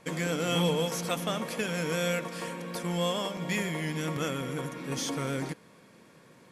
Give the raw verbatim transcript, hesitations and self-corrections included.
گفت خفم کرد تو هم بینمت عشق